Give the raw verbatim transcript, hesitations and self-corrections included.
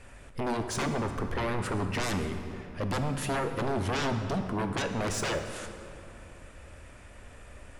In the excitement of preparing for the journey, I didn't feel any very deep regret myself.